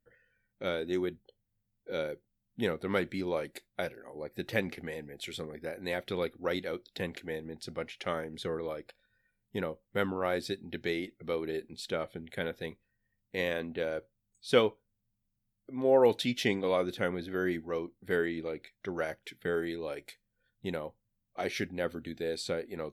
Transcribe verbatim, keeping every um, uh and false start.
uh, they would, uh, you know, there might be like, I don't know, like the Ten Commandments or something like that. And they have to like write out the Ten Commandments a bunch of times or like, you know, memorize it and debate about it and stuff and kind of thing. And uh, so moral teaching a lot of the time was very rote, very like direct, very like, you know, I should never do this. I, you know,